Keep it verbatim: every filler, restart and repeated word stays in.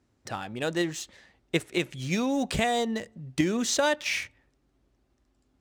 time. You know, there's if if you can do such,